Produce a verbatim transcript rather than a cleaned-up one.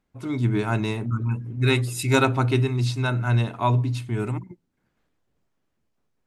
Baktığım gibi hani böyle direkt sigara paketinin içinden hani alıp içmiyorum.